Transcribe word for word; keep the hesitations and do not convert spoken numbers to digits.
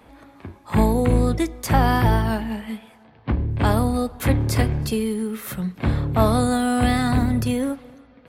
Hold it tight, I will protect you from all around you.